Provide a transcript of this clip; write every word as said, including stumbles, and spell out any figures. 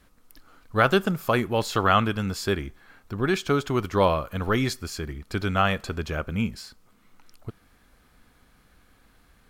Rather than fight while surrounded in the city, the British chose to withdraw and raze the city to deny it to the Japanese.